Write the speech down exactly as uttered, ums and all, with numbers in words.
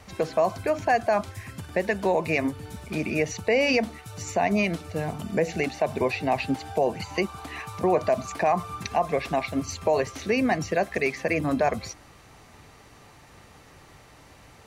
valsts pilsētā pedagogiem ir iespēja saņemt veselības apdrošināšanas polisi. Protams, ka apdrošināšanas polises līmenis ir atkarīgs arī no darba